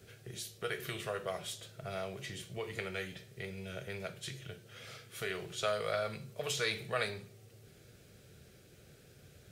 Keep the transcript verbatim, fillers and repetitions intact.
It's, but it feels robust, uh, which is what you're going to need in uh, in that particular field. So um, obviously running